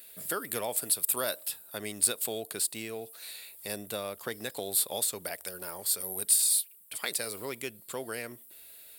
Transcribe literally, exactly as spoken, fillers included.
Very good offensive threat. I mean, Zipfel, Castile, and uh, Craig Nichols also back there now. So it's Defiance has a really good program.